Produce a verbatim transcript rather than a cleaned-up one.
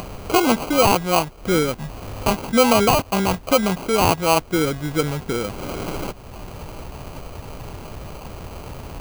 commencé à avoir peur. À ce moment-là, on a commencé à avoir peur, disait mon cœur.